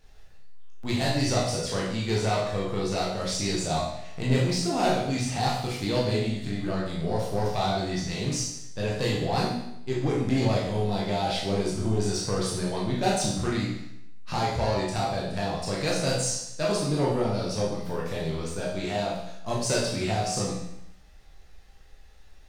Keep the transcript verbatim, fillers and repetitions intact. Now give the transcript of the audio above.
we had these upsets, right? Higa's out, Coco's out, Garcia's out, and yet we still have at least half the field, maybe you could even argue more, four or five of these names, that if they won, it wouldn't be like, oh my gosh, what is who is this person they won? We've got some pretty high-quality top-end talent, so I guess that's that was the middle ground I was hoping for, Kenny, was that we have upsets, we have some